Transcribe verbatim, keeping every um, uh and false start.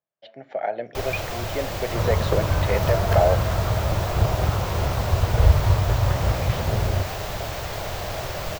Vor allem ihre Studien über die Sexualität der Frau.